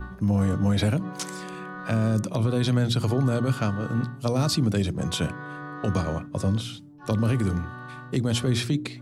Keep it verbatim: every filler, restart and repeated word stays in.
mooi, mooi zeggen. Uh, als we deze mensen gevonden hebben, gaan we een relatie met deze mensen opbouwen. Althans, dat mag ik doen. Ik ben specifiek